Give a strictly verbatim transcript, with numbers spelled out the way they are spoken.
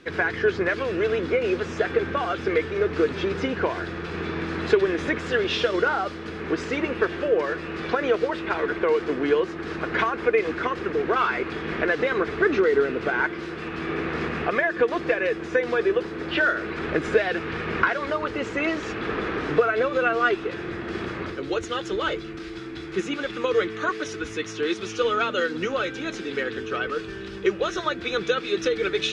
Manufacturers never really gave a second thought to making a good G T car. So when the six series showed up, with seating for four, plenty of horsepower to throw at the wheels, a confident and comfortable ride, and a damn refrigerator in the back, America looked at it the same way they looked at the Cure and said, I don't know what this is, but I know that I like it. And what's not to like? Because even if the motoring purpose of the six series was still a rather new idea to the American driver, it wasn't like B M W had taken a big